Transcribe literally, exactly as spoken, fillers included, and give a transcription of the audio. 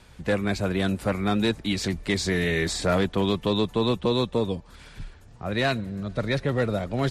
Terna es Adrián Fernández y es el que se sabe todo, todo, todo, todo, todo. Adrián, no te rías que es verdad. ¿Cómo